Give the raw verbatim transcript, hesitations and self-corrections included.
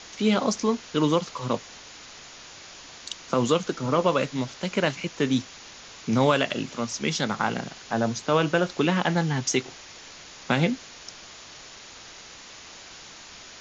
فيها اصلا غير وزاره الكهرباء. فوزاره الكهرباء بقت محتكره الحته دي، ان هو لا، الترانسميشن على على مستوى البلد كلها انا اللي همسكه، فاهم؟